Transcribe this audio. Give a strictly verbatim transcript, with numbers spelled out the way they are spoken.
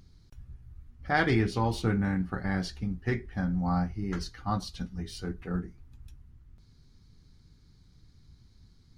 Paddy is also known for asking Pigpen why he is constantly so dirty.